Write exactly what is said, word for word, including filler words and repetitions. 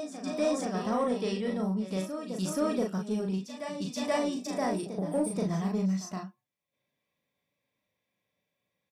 自転車が倒れているのを見て急いで駆け寄り、一台一台起こって並べました。